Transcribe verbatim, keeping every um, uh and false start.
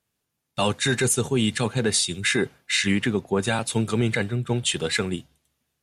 导致这次会议召开的形势使于这个国家从革命战争中取得胜利。